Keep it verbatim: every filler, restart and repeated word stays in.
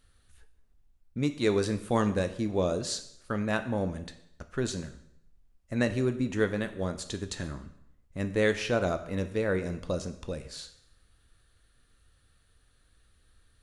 Mitya was informed that he was, from that moment, a prisoner, and that he would be driven at once to the town, and there shut up in a very unpleasant place.